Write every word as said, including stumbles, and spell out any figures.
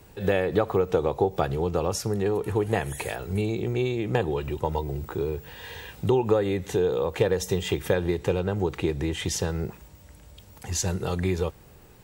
De gyakorlatilag a koppányi oldal azt mondja, hogy nem kell. Mi, mi megoldjuk a magunk dolgait, a kereszténység felvétele nem volt kérdés, hiszen, hiszen a Géza